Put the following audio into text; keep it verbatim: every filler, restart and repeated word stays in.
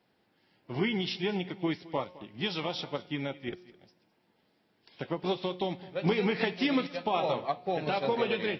Вы не член никакой из партий. Где же ваша партийная ответственность? Так вопрос о том, мы, мы хотим экспатов. Это о ком идет речь?